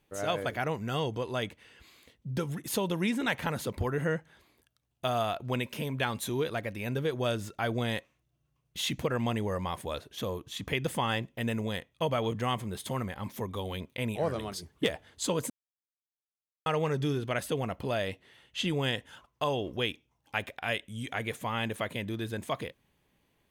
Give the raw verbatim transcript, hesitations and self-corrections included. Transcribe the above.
itself. Right. Like, I don't know, but like the so the reason I kind of supported her uh, when it came down to it, like at the end of it, was I went. She put her money where her mouth was. So she paid the fine and then went, oh, by withdrawing from this tournament, I'm foregoing any All earnings. The money. Yeah. So it's, I don't want to do this, but I still want to play. She went, oh, wait, I, I, you, I get fined if I can't do this, then fuck it.